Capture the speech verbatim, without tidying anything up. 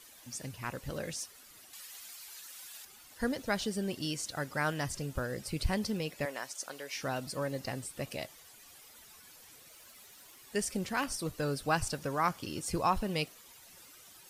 and caterpillars. Hermit thrushes in the east are ground-nesting birds who tend to make their nests under shrubs or in a dense thicket. This contrasts with those west of the Rockies, who often make